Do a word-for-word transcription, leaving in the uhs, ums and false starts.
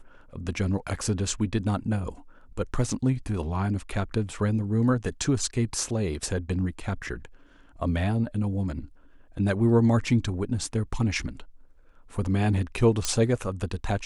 Of the general exodus we did not know, but presently through the line of captives ran the rumor that two escaped slaves had been recaptured, a man and a woman, and that we were marching to witness their punishment. For the man had killed a Sagoth of the detached